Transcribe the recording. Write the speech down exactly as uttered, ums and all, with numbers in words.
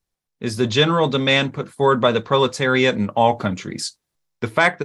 is the general demand put forward by the proletariat in all countries. The fact